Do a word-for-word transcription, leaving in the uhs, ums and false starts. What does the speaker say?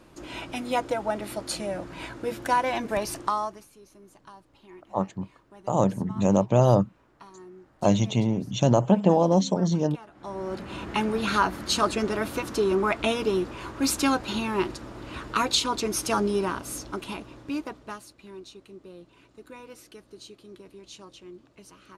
And yet they're wonderful too. We've got to embrace all the seasons of parenthood. Ótimo. Tá ótimo. Já dá pra. A gente já dá pra ter uma noçãozinha. Old, and we have children that are fifty and we're eighty. We're still a parent. Our children still need us, okay? Be the best parent you can be. The greatest gift that you can give your children is a happy